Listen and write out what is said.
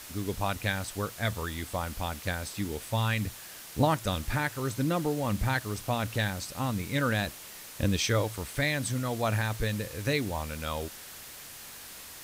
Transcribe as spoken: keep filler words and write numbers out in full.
Google Podcasts, wherever you find podcasts, you will find Locked On Packers, the number one Packers podcast on the internet, and the show for fans who know what happened, they want to know.